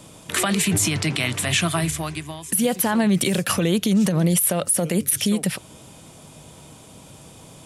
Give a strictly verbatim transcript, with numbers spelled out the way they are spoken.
qualifizierte Geldwäscherei vorgeworfen. Sie hat zusammen mit ihrer Kollegin, der Vanessa Sadetzky,